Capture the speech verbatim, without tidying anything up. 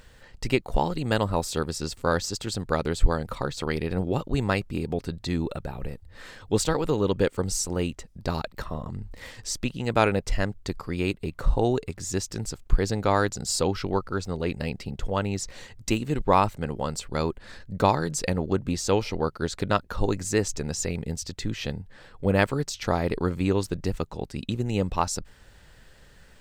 to get quality mental health services for our sisters and brothers who are incarcerated and what we might be able to do about it. We'll start with a little bit from Slate dot com, speaking about an attempt to create a coexistence of prison guards and social workers in the late nineteen twenties. David Rothman once wrote, "Guards and would-be social workers could not coexist in the same institution. Whenever it's tried, it reveals the difficulty, even the impossibility."